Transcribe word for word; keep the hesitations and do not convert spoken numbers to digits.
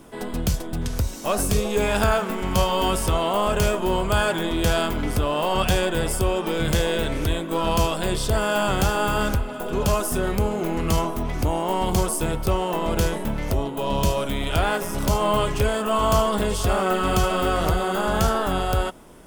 آسیه حوا ساره و مریم زائر صبح نگاهشن، تو آسمون و ماه و ستاره غباری از خاک راهشن.